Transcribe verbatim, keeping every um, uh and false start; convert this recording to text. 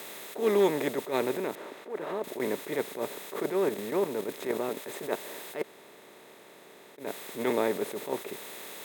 ꯀꯣꯂꯣꯝꯒꯤ ꯗꯨꯀꯥꯟ ꯑꯗꯨꯅ ꯄꯣꯠꯍꯥꯞ ꯑꯣꯏꯅ ꯄꯤꯔꯛꯄ ꯈꯨꯗꯣꯜ ꯌꯣꯝꯅꯕ ꯆꯦꯕꯥꯡ ꯑꯁꯤꯗ ꯑꯩꯅ ꯅꯨꯡꯉꯥꯏꯕꯁꯨ ꯐꯥꯎꯈꯤ꯫